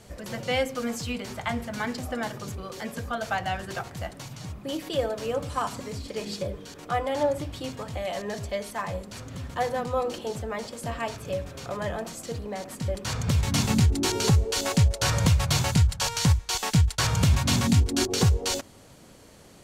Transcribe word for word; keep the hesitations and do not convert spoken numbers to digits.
was the first woman student to enter Manchester Medical School and to qualify there as a doctor. We feel a real part of this tradition. Our Nana was a pupil here and loved her science, as our mum came to Manchester High too and went on to study medicine.